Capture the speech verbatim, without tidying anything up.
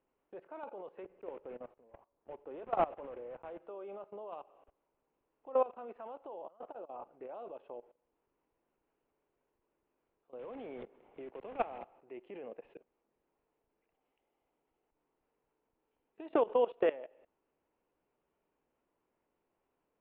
ですからこの説教といいますのは、もっと言えばこの礼拝といいますのは、これは神様とあなたが出会う場所、そのように言うことができるのです。聖書を通して